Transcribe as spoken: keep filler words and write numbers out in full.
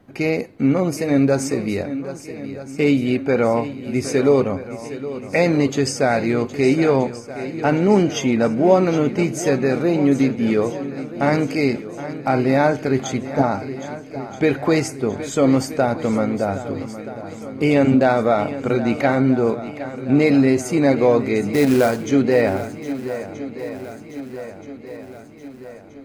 che non se ne andasse via. Egli però disse loro: è necessario che io annunci la buona notizia del regno di Dio anche alle altre città, per questo sono stato mandato. E andava predicando nelle sinagoghe della Giudea.